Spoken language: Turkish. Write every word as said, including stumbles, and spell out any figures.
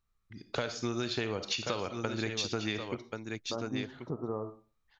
Karşısında da şey var. Çita var. Ben direkt çita diye yapıyorum. Ben direkt çita diye yapıyorum.